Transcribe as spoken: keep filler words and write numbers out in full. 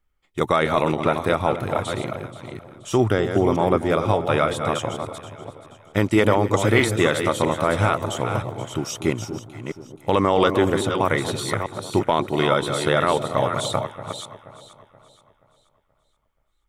joka ei halunnut lähteä hautajaisiin. Suhde ei kuulemma ole vielä hautajaistasolla. En tiedä, onko se ristiäistasolla tai häätasolla, tuskin. Olemme olleet yhdessä Pariisissa, tupaantuliaisessa ja rautakaupassa.